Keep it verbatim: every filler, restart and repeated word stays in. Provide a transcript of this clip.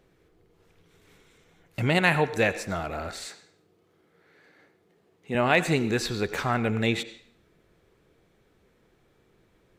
And man, I hope that's not us. You know, I think this was a condemnation